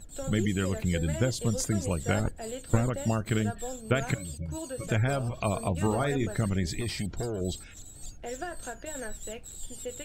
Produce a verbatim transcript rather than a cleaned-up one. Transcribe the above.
Maybe they're looking at investments, things like that, product marketing, that kind of thing. To have a, a variety of companies issue polls